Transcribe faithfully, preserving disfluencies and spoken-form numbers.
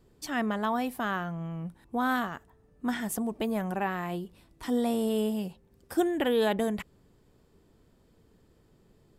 ชายมาเล่าให้ฟังว่ามหาสมุทรเป็นอย่างไรทะเลขึ้นเรือเดิน